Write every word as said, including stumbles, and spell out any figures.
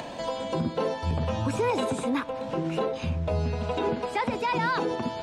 我现在就去寻他。小姐加油！